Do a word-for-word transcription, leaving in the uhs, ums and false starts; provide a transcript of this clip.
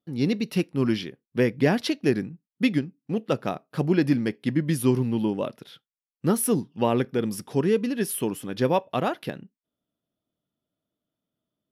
yeni bir teknoloji ve gerçeklerin bir gün mutlaka kabul edilmek gibi bir zorunluluğu vardır. Nasıl varlıklarımızı koruyabiliriz sorusuna cevap ararken